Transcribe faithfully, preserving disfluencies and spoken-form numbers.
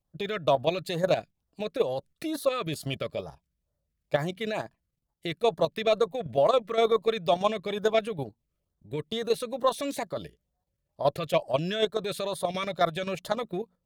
ଟିର ଡବଲ ଚେହେରା ମୋତେ ଅତିଶୟ ବିସ୍ମିତ କଲା, କାହିଁକି ନା ଏକ ପ୍ରତିବାଦକୁ ବଳ ପ୍ରୟୋଗ କରି ଦମନ କରିଦେବା ଯୋଗୁଁ ଗୋଟିଏ ଦେଶକୁ ପ୍ରଶଂସା କଲେ, ଅଥଚ ଅନ୍ୟ ଏକ ଦେଶର ସମାନ କାର୍ଯ୍ୟାନୁଷ୍ଠାନକୁ